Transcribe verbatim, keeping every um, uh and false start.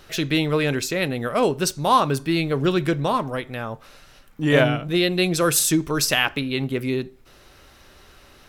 actually being really understanding, or, oh, this mom is being a really good mom right now. Yeah. And the endings are super sappy and give you